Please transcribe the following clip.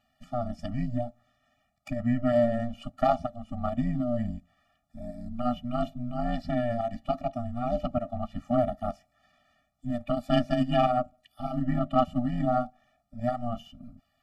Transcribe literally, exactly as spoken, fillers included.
de Sevilla, que vive en su casa con su marido y eh, no, no es, no es eh, aristócrata ni nada de eso, pero como si fuera casi. Y entonces ella ha vivido toda su vida, digamos,